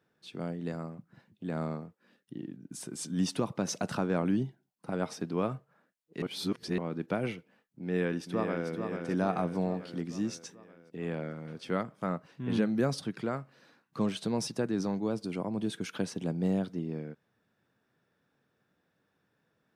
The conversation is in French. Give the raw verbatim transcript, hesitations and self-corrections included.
Tu vois, il est un, il a un, il, l'histoire passe à travers lui, à travers ses doigts, et c'est des pages, mais l'histoire, mais, euh, l'histoire euh, était là euh, avant euh, qu'il existe, et euh, tu vois, enfin, mm. et j'aime bien ce truc-là, quand justement, si t'as des angoisses de genre, oh mon Dieu, ce que je crée, c'est de la merde, et euh,